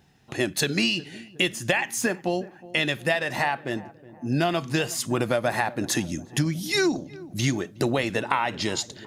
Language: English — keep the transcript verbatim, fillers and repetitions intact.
him. To me, it's that simple. And if that had happened, none of this would have ever happened to you. Do you view it the way that I just